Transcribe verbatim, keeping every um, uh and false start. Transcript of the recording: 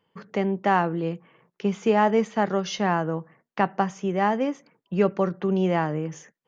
sustentable que se ha desarrollado capacidades y oportunidades.